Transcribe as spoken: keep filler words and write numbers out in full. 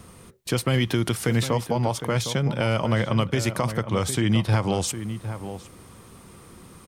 Just maybe to, to finish maybe off to one last question. Uh, on, a, on a busy uh, Kafka on a, cluster, on a busy you need to have lots.